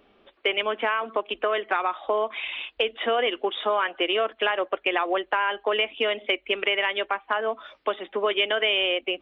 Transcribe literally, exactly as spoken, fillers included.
tenemos ya un poquito el trabajo hecho del curso anterior, claro, porque la vuelta al colegio en septiembre del año pasado pues estuvo lleno de, de